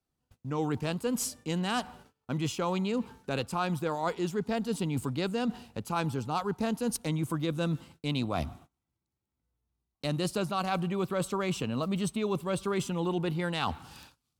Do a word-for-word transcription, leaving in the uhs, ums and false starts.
No repentance in that. I'm just showing you that at times there are, is repentance and you forgive them. At times there's not repentance and you forgive them anyway. And this does not have to do with restoration. And let me just deal with restoration a little bit here now.